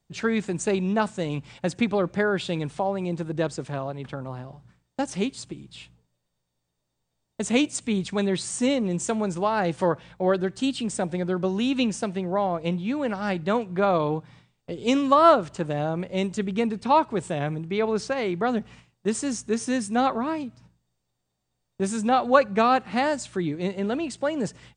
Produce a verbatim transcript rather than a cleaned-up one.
truth and say nothing as people are perishing and falling into the depths of hell and eternal hell. That's hate speech. It's hate speech when there's sin in someone's life or, or they're teaching something or they're believing something wrong, and you and I don't go in love to them and to begin to talk with them and be able to say, brother, this is, this is not right. This is not what God has for you. And, and let me explain this.